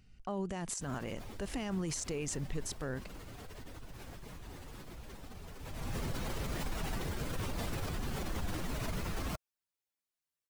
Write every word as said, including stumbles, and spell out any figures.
Oh, that's not it. The family stays in Pittsburgh.